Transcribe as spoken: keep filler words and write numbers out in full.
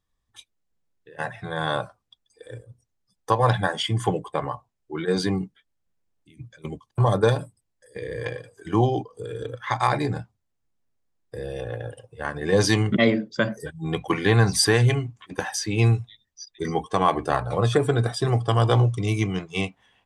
يعني احنا آه، طبعا احنا عايشين في مجتمع، ولازم يبقى المجتمع ده آه، له آه، حق علينا. آه، يعني لازم ايوه فاهم. ان كلنا نساهم في تحسين المجتمع بتاعنا. وانا شايف ان تحسين المجتمع ده ممكن يجي من ايه؟